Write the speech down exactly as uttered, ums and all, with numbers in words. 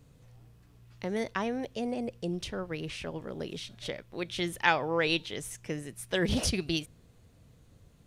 I'm in, I'm in an interracial relationship, which is outrageous because it's thirty-two B.